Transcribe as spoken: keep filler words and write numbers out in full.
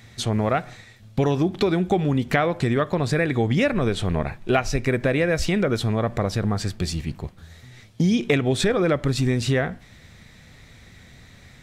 Sonora, producto de un comunicado que dio a conocer el gobierno de Sonora, la Secretaría de Hacienda de Sonora, para ser más específico. Y el vocero de la presidencia